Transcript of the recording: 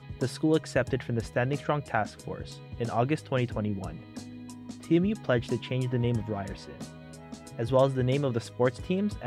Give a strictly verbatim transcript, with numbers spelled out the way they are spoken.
the school accepted from the Standing Strong Task Force in August twenty twenty-one. T M U pledged to change the name of Ryerson, as well as the name of the sports teams